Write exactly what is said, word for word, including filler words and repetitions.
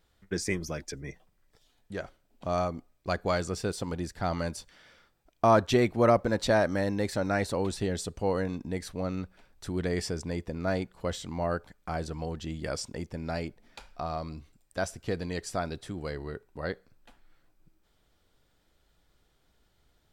It seems like to me. Yeah. Um, likewise, let's hit some of these comments. Uh, Jake, what up in the chat, man? Knicks are nice, always here supporting. Knicks won two-a-day, says Nathan Knight, question mark, eyes emoji. Yes, Nathan Knight. Um, that's the kid the Knicks signed the two-way with, right?